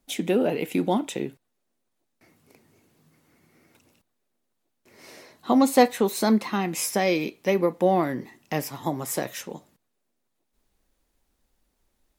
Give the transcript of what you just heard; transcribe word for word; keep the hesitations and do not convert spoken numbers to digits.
you do it if you want to. Homosexuals sometimes say they were born as a homosexual.